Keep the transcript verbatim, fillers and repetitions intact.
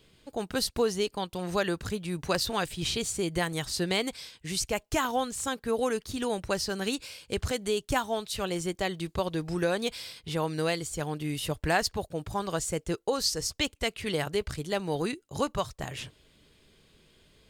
qu'on peut se poser quand on voit le prix du poisson affiché ces dernières semaines. Jusqu'à quarante-cinq euros le kilo en poissonnerie et près des quarante sur les étals du port de Boulogne. Jérôme Noël s'est rendu sur place pour comprendre cette hausse spectaculaire des prix de la morue. Reportage.